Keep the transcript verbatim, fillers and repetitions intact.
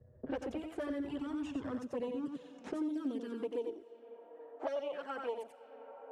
gratuliert seinen iranischen Amtskollegen zum Ramadan-Beginn. Saudi-Arabien.